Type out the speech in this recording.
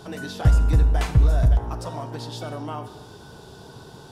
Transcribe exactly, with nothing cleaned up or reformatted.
Niggas shiesty, get it back in blood. I told my bitch to shut her mouth.